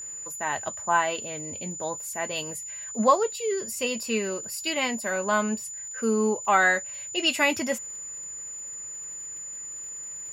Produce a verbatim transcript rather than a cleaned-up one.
that apply in in both settings. What would you say to students or alums who are maybe trying to decide